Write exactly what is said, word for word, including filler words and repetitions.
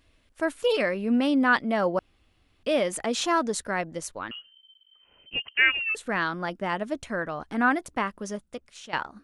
For fear you may not know what it is, I shall describe this one. It was round like that of a turtle, and on its back was a thick shell.